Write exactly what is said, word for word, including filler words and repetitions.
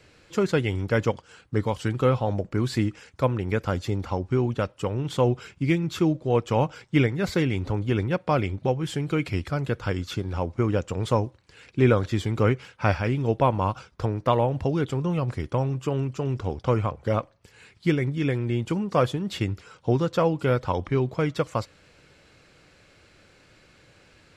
趨勢仍然繼續。美國選舉項目表示，今年嘅提前投票日總數已經超過咗二零一四年同二零一八年國會選舉期間嘅提前投票日總數。呢兩次選舉係喺奧巴馬同特朗普嘅總統任期當中中途推行嘅。二零二零年總統大選前，好多州嘅投票規則發